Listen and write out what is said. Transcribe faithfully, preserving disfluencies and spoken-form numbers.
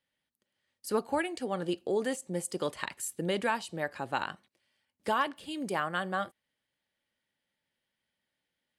So according to one of the oldest mystical texts, the Midrash Merkava, God came down on Mount